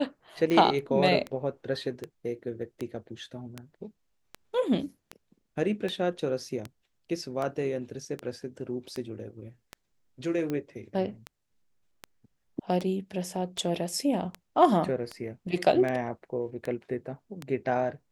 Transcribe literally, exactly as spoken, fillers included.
चलिए हाँ एक और मैं। बहुत प्रसिद्ध एक व्यक्ति का पूछता हूँ मैं आपको। हम्म। हरिप्रसाद चौरसिया किस वाद्य यंत्र से प्रसिद्ध रूप से जुड़े हुए हैं, जुड़े हुए थे? ह- हरि प्रसाद चौरसिया। हाँ। चौरसिया। विकल्प। मैं आपको विकल्प देता हूँ। गिटार,